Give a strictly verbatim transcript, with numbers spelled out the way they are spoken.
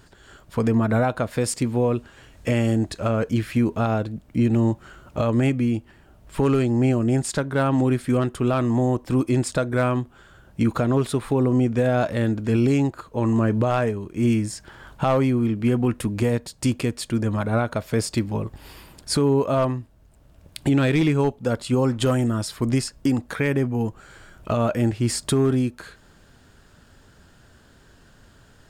for the Madaraka Festival. And uh, if you are, you know, uh, maybe following me on Instagram, or if you want to learn more through Instagram, you can also follow me there. And the link on my bio is how you will be able to get tickets to the Madaraka Festival. So, um, you know, I really hope that you all join us for this incredible uh, and historic